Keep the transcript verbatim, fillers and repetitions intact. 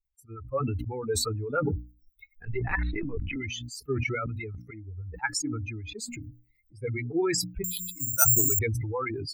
for the opponent more or less on your level. And the axiom of Jewish spirituality and free will, and the axiom of Jewish history, is that we always pitched in battle against warriors